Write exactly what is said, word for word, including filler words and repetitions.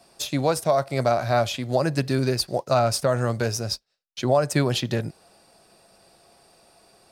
she was talking about how she wanted to do this, uh, start her own business. She wanted to, and she didn't.